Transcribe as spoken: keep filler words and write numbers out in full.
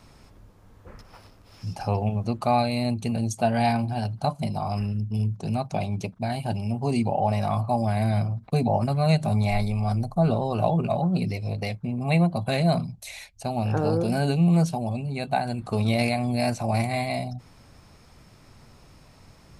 Thường là tôi coi trên Instagram hay là TikTok này nọ, tụi nó toàn chụp bái hình nó phố đi bộ này nọ không à. Phố đi bộ nó có cái tòa nhà gì mà nó có lỗ lỗ lỗ gì đẹp đẹp, mấy quán cà phê á. Xong rồi thường tụi Ừ. nó đứng nó xong rồi nó giơ tay lên cười nha răng ra xong rồi ha.